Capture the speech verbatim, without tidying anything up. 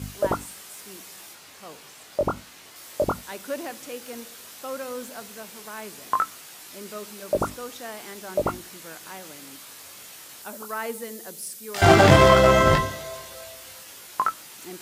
less sweet coast. I could have taken photos of the horizon in both Nova Scotia and on Vancouver Island, a horizon obscured